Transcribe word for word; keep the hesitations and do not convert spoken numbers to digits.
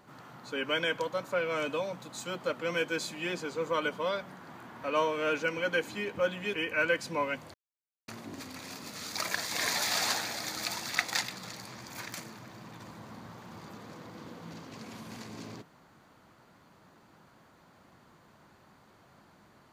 C'est bien important de faire un don tout de suite après m'être essuyé, c'est ça que je vais aller faire. Alors, euh, j'aimerais défier Olivier et Alex Morin.